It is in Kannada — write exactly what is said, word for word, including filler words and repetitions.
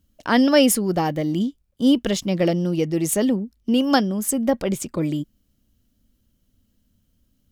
ಅನ್ವಯಿಸುವುದಾದಲ್ಲಿ, ಈ ಪ್ರಶ್ನೆಗಳನ್ನು ಎದುರಿಸಲು ನಿಮ್ಮನ್ನು ಸಿದ್ಧಪಡಿಸಿಕೊಳ್ಳಿ.